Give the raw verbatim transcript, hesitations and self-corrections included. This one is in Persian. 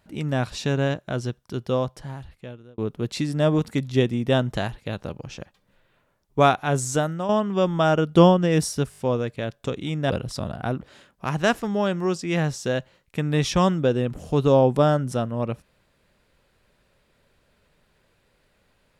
این نقشه را از ابتدا طرح کرده بود و چیزی نبود که جدیداً طرح کرده باشه و از زنان و مردان استفاده کرد تا این برسانه. و هدف ما امروز این هسته که نشان بدیم خداوند زنها را